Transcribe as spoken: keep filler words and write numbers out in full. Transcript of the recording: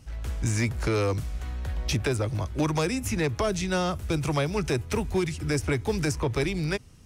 Zic, uh, citez acum, urmăriți-ne pagina pentru mai multe trucuri despre cum descoperim ne-